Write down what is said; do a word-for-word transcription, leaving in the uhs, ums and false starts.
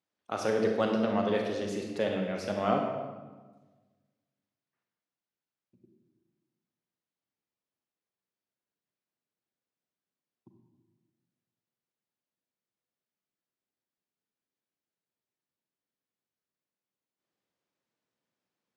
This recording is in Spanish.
Hacer que te cuenten las materias que ya hiciste en la universidad nueva.